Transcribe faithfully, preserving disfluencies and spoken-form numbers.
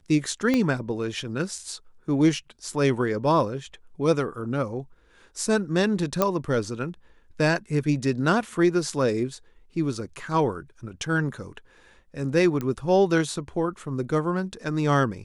The extreme abolitionists, who wished slavery abolished, whether or no, sent men to tell the president that if he did not free the slaves, he was a coward and a turncoat, and they would withhold their support from the government and the army.